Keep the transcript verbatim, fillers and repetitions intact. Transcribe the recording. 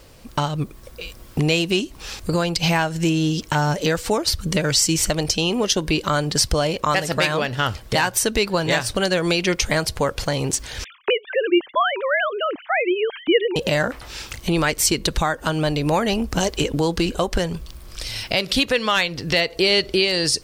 um, Navy. We're going to have the uh, Air Force with their C seventeen, which will be on display on That's the ground. That's a big one, huh? Yeah. That's a big one. Yeah. That's one of their major transport planes. It's going to be flying around on Friday. You'll see it in the air, and you might see it depart on Monday morning, but it will be open. And keep in mind that it is